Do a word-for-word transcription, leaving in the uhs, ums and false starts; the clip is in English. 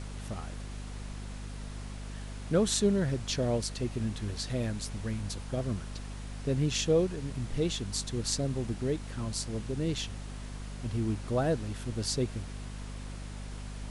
five. No sooner had Charles taken into his hands the reins of government than he showed an impatience to assemble the great council of the nation, and he would gladly, for the sake of